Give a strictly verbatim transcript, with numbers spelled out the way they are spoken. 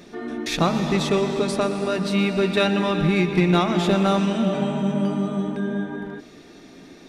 शांति शोक सर्व जीव जन्म भीति नाशनम